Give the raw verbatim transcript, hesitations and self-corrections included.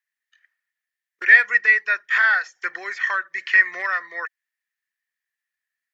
With every day that passed, the boy's heart became more and more